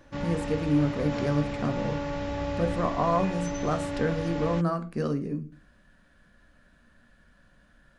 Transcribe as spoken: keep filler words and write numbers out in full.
He is giving you a great deal of trouble, but for all his bluster, he will not kill you.